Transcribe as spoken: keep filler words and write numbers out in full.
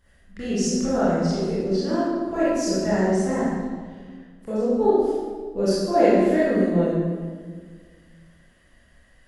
Be surprised if it was not quite so bad as that, for the wolf was quite a friendly one.